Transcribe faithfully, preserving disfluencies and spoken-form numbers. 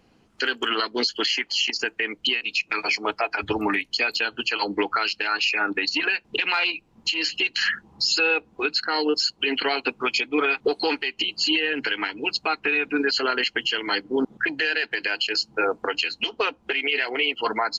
treburi la bun sfârșit și să te împiedici pe la jumătatea drumului, ceea ce aduce la un blocaj de ani și ani de zile, e mai cinstit să îți cauți printr-o altă procedură o competiție între mai mulți parteneri unde să-l alegi pe cel mai bun cât de repede acest proces. După primirea unei informații